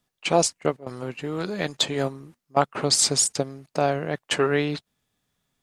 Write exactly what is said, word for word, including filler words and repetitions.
Just drop a module into your macro system directory